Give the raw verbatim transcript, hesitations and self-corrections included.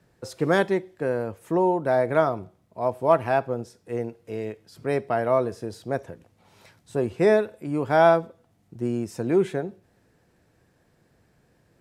schematic uh, flow diagram of what happens in a spray pyrolysis method. So, here you have the solution